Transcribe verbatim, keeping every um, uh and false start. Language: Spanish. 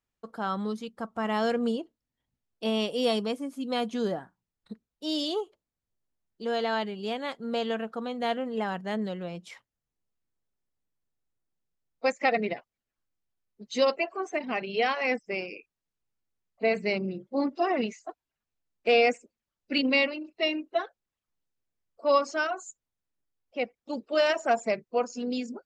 Tocado música para dormir eh, y hay veces sí me ayuda. Y lo de la valeriana me lo recomendaron y la verdad no lo he hecho. Pues, Karen, mira, yo te aconsejaría desde, desde mi punto de vista, es primero intenta cosas que tú puedas hacer por sí misma,